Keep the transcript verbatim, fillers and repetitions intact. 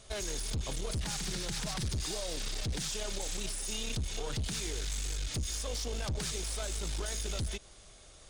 of what's happening across the globe and share what we see or hear. Social networking sites have granted us the